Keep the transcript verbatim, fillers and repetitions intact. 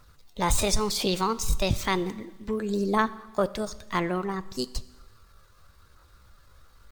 La saison suivante, Stéphane Boulila retourne à l'Olympique.